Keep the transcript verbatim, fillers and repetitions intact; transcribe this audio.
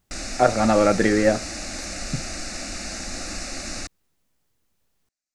Has ganado la trivia.